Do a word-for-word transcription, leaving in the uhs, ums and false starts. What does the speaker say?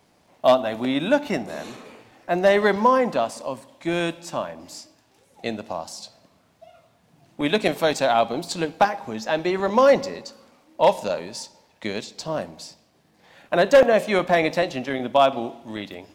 aren't they? We look in them and they remind us of good times in the past. We look in photo albums to look backwards and be reminded of those good times. And I don't know if you were paying attention during the Bible reading